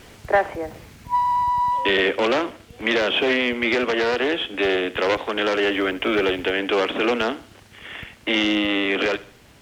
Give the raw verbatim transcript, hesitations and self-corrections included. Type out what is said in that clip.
Gracias. Eh, hola, mira, soy Miguel Valladares, de trabajo en el área de juventud del Ayuntamiento de Barcelona y real,